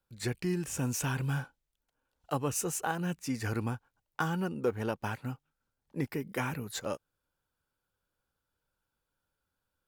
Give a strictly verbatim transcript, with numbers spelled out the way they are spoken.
जटिल संसारमा अब ससाना चिजहरूमा आनन्द फेला पार्न निकै गाह्रो छ।